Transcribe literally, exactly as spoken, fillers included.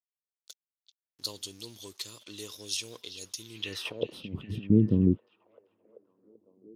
Dans de nombreux cas, l'érosion et la dénudation sont résumées dans le